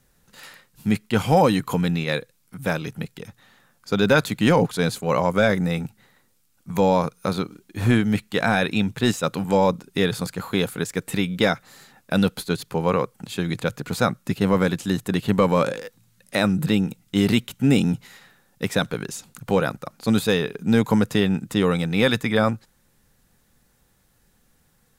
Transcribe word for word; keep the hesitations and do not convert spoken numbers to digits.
mycket har ju kommit ner väldigt mycket. Så det där tycker jag också är en svår avvägning. Vad, alltså, hur mycket är inprisat och vad är det som ska ske för att det ska trigga en uppstuds på vadå, tjugo till trettio procent. Det kan ju vara väldigt lite, det kan ju bara vara ändring i riktning exempelvis på räntan. Som du säger, nu kommer tioåringen ner lite grann.